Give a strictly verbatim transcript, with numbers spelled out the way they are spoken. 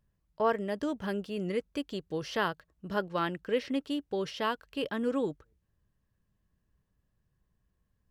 और नदुभंगी नृत्य की पोशाक भगवान कृष्ण की पोशाक के अनुरूप।